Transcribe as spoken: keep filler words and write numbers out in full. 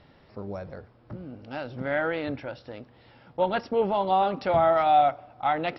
for weather. Mm, that's very interesting. Well, let's move along to our, uh, our next